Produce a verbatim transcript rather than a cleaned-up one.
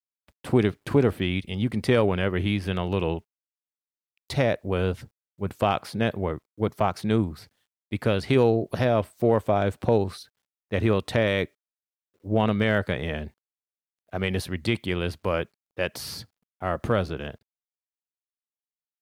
Twitter Twitter feed, and you can tell whenever he's in a little tat with with Fox Network, with Fox News, because he'll have four or five posts that he'll tag One America in. I mean, it's ridiculous, but that's our president.